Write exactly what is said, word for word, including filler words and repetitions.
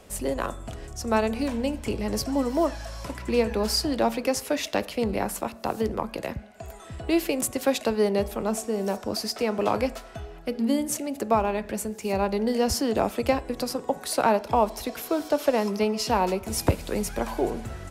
Lina, som är en hyllning till hennes mormor och blev då Sydafrikas första kvinnliga svarta vinmakare. Nu finns det första vinet från Aslina på Systembolaget. Ett vin som inte bara representerar det nya Sydafrika utan som också är ett avtryck fullt av förändring, kärlek, respekt och inspiration.